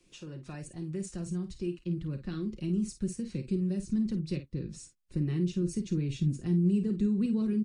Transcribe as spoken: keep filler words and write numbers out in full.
financial advice, and this does not take into account any specific investment objectives, financial situations, and neither do we warrant